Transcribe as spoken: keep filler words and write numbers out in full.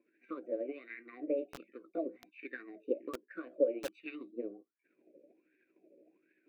负责越南南北铁路洞海区段的铁路客货运牵引业务。